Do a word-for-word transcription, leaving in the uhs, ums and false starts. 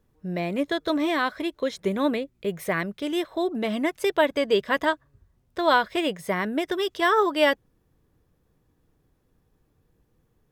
मैंने तो तुम्हें आख़िरी कुछ दिनों में एग्ज़ाम के लिए खूब मेहनत से पढ़ते देखा था, तो आख़िर एग्ज़ाम में तुम्हें क्या हो गया?